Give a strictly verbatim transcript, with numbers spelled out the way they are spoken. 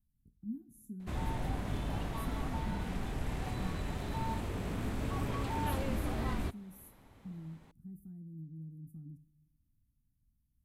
I'm not sure. High-fiving everybody in Farmers.